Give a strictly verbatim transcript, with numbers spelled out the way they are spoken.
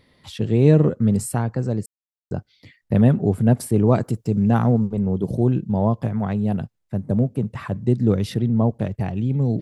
غير من الساعة كذا للساعة كذا، تمام، وفي نفس الوقت تمنعه من دخول مواقع معينة. فأنت ممكن تحدد له عشرين موقع تعليمي